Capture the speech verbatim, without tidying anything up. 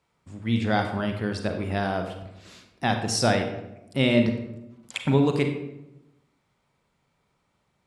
redraft rankers that we have at the site. And we'll look at